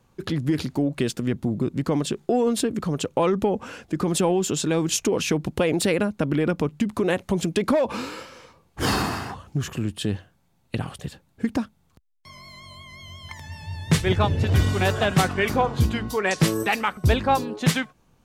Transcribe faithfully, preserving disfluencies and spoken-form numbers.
virkelig, virkelig gode gæster, vi har booket. Vi kommer til Odense, vi kommer til Aalborg, vi kommer til Aarhus, og så laver vi et stort show på Bremen Teater. Der er billetter på dybgodnat punktum d k. Nu skal du lytte til et afsnit. Hyg dig. Velkommen til Dybgodnat Danmark. Velkommen til Dybgodnat Danmark. Velkommen til Dyb...